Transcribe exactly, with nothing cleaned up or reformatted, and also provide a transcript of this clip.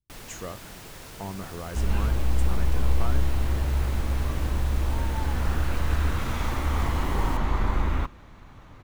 truck on the horizon line. It's not identified.